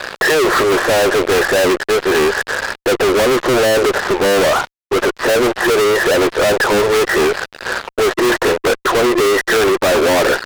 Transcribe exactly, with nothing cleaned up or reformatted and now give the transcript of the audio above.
too, from the size of their savage visitors, that the wonderful land of Samoa, with its seven cities and its untold riches, was distant but twenty days' journey by water.